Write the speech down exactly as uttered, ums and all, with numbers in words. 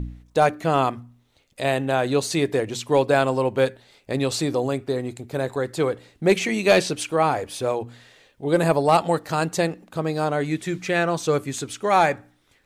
dot com, and uh, you'll see it there. Just scroll down a little bit, and you'll see the link there, and you can connect right to it. Make sure you guys subscribe. So we're going to have a lot more content coming on our YouTube channel, so if you subscribe,